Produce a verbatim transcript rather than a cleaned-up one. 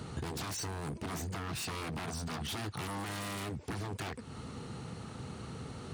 Czasy prezentują się bardzo dobrze, ale powiem tak,